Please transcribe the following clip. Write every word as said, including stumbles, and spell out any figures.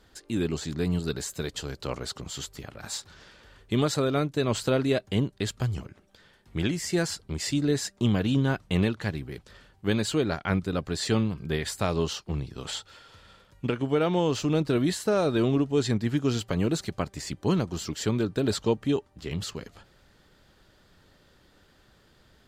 y de los isleños del Estrecho de Torres con sus tierras. Y más adelante en Australia en español. Milicias, misiles y marina en el Caribe. Venezuela ante la presión de Estados Unidos. Recuperamos una entrevista de un grupo de científicos españoles que participó en la construcción del telescopio James Webb.